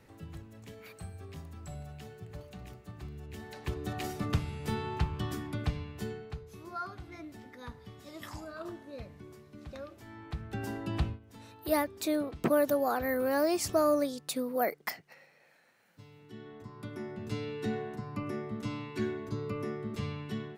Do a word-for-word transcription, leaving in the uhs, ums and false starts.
You have to pour the water really slowly to work.